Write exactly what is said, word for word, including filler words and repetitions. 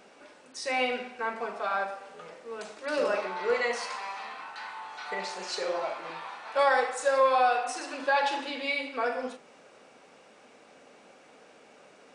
Same, nine point five. Yeah. Really, really so, like it. Really nice. Finish the show out. Alright, so uh, this has been Faction P B. Michael.